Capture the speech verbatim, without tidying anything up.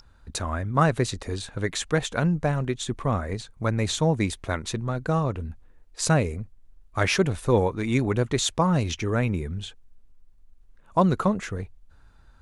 time my visitors have expressed unbounded surprise when they saw these plants in my garden, saying, "I should have thought that you would have despised geraniums." On the contrary,